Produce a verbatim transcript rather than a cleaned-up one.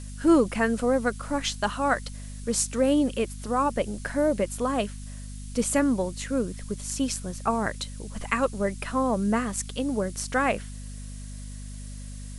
Who can forever crush the heart, restrain its throbbing, curb its life, dissemble truth with ceaseless art, with outward calm mask inward strife?